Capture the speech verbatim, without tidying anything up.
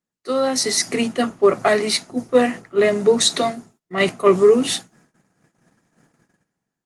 Todas escritas por Alice Cooper, Len Buxton, Michael Bruce.